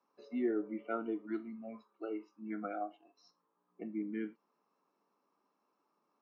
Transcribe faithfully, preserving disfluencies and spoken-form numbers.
Last year, we found a really nice place near my office, and we moved.